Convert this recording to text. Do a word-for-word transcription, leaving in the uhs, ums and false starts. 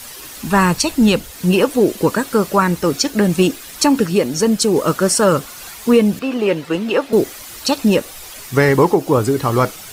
và trách nhiệm, nghĩa vụ của các cơ quan tổ chức đơn vị trong thực hiện dân chủ ở cơ sở, quyền đi liền với nghĩa vụ, trách nhiệm. Về bố cục của dự thảo luật,